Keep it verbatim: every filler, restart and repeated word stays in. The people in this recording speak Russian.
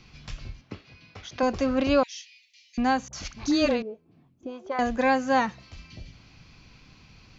Что ты врешь? У нас в Кирове сейчас гроза.